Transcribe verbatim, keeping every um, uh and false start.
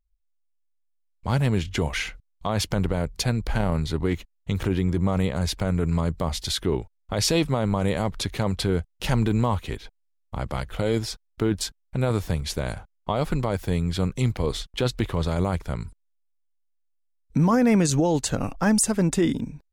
My name is Josh. I spend about ten pounds a week, including the money I spend on my bus to school. I save my money up to come to Camden Market. I buy clothes, boots, and other things there. I often buy things on impulse just because I like them. My name is Walter. I'm seventeen.